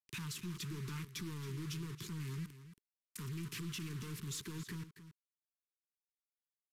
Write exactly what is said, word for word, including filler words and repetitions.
past week to go back to our original plan of me preaching in both Muskoka